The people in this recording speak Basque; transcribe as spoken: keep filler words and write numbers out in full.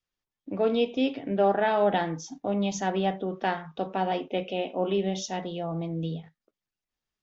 Goñitik Dorraorantz oinez abiatuta topa daiteke Olibesario mendia.